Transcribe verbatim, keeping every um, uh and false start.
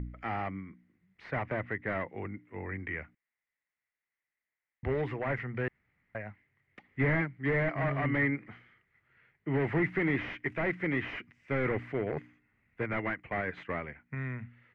um, South Africa or or India. Balls away from being. Yeah, yeah. yeah mm. I, I mean, well, if we finish, if they finish third or fourth, then they won't play Australia. Mm.